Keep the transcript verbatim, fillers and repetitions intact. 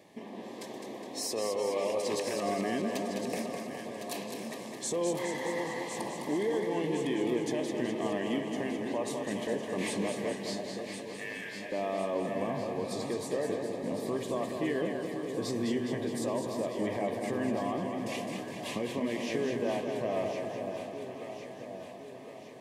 So uh, let's just come on in. So we are going to do a test print on our UPrint Plus printer from Symmetrix. Uh, well, let's just get started. Now, first off here, this is the UPrint itself that we have turned on. I just want to make sure that uh,